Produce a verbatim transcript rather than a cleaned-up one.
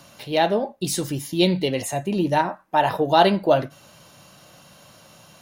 y suficiente versatilidad para jugar en cualquier